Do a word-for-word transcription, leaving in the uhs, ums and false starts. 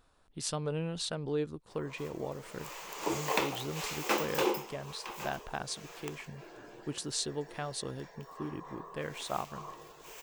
He summoned an assembly of the clergy at Waterford and engaged them to declare against that pacification which the civil council had concluded with their sovereign.